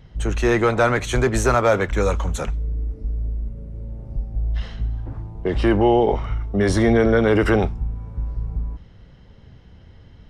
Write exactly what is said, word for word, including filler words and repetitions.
Türkiye'ye göndermek için de bizden haber bekliyorlar komutanım. Peki bu Mezgin denilen herifin